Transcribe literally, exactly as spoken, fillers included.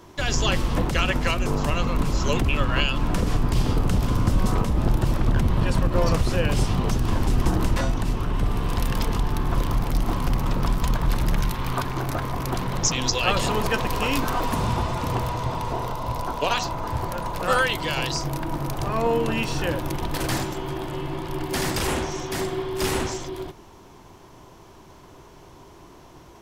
You guys like got a gun in front of him floating around. Guess we're going upstairs. Seems like. Oh, someone's got the key? What? Uh, Where are you guys? Holy shit.